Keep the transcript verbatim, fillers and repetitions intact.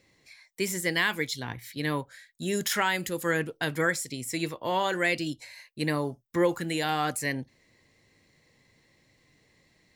This is an average life. You know, you triumphed over ad- adversity. So you've already, you know, broken the odds and